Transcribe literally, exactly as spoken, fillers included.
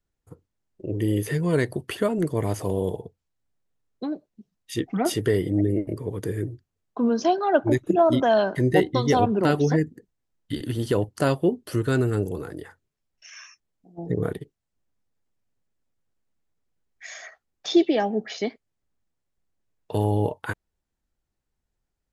우리 생활에 꼭 필요한 거라서 응? 집, 그래? 집에 있는 거거든. 그러면 생활에 근데 꼭 꼭 이, 필요한데 근데 어떤 이게 사람들은 없다고 없어? 해, 이, 이게 없다고 불가능한 건 아니야. 어, 생활이. 티비야, 혹시? 어,